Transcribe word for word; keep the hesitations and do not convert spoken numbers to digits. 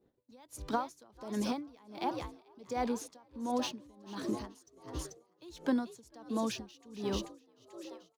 Jetzt brauchst du auf deinem Handy eine App, mit der du Stop-Motion-Filme machen kannst. Ich benutze Stop-Motion Studio.